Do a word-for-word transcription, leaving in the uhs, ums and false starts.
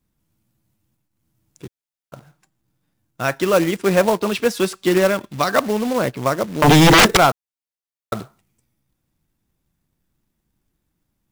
Aquilo ali foi revoltando as pessoas, porque ele era vagabundo, moleque, vagabundo, letrado.